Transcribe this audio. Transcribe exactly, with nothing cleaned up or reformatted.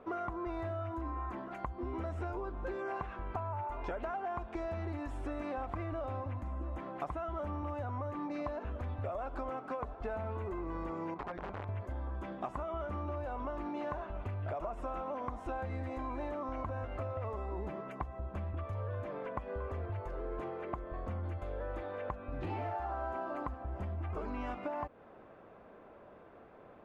Chadala kerisi afino asama nuya mandia kawaka makota asama nuya mamia kabasa unsa ibini ubeko dia onia pa